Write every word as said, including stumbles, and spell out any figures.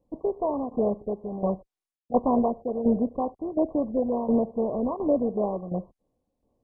iki sonraki esnetiniz. Vatandaşların dikkatli ve tedbirli olması önemli rica ediniz.